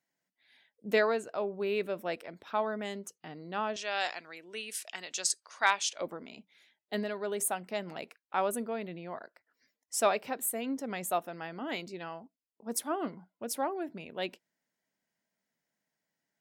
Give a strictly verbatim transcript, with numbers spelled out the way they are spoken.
There was a wave of like empowerment and nausea and relief, and it just crashed over me. And then it really sunk in, like, I wasn't going to New York. So I kept saying to myself in my mind, you know, what's wrong? What's wrong with me? Like,